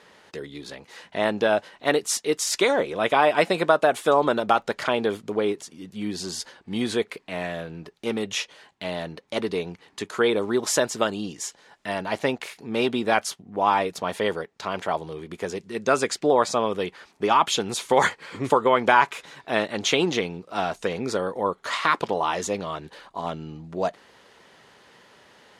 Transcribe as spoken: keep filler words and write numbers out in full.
they're using. And uh, and it's it's scary. Like, I, I think about that film and about the kind of the way it's, it uses music and image and editing to create a real sense of unease. And I think maybe that's why it's my favorite time travel movie, because it, it does explore some of the, the options for for going back and, and changing uh, things or, or capitalizing on on what